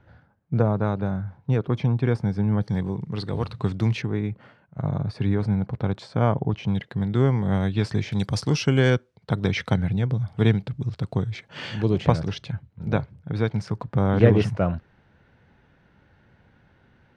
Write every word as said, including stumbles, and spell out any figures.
Да, да, да. Нет, очень интересный, занимательный был разговор, такой вдумчивый, а, серьезный на полтора часа. Очень рекомендуем. Э, если еще не послушали, тогда еще камер не было, время-то было такое еще. Буду очень рад. Послушайте. Да, обязательно ссылку Я весь приложим. там.